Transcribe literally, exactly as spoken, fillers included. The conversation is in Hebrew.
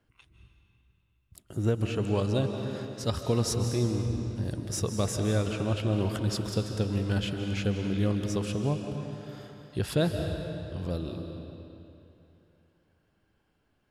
זה בשבוע הזה, סך כל הסרטים בעשירייה הראשונה שלנו הכניסו קצת יותר מ-מאה שבעים ושבע מיליון בסוף שבוע. יפה, אבל